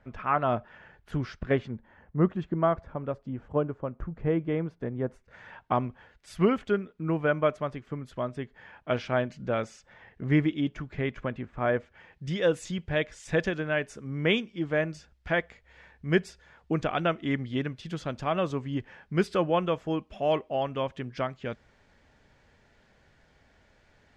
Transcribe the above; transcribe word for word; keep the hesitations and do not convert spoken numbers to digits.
Montana zu sprechen. Möglich gemacht haben das die Freunde von zwei K Games, denn jetzt am zwölften November zweitausendfünfundzwanzig erscheint das W W E zwei K fünfundzwanzig D L C Pack Saturday Night's Main Event Pack mit unter anderem eben jedem Tito Santana sowie Mister Wonderful, Paul Orndorff, dem Junkyard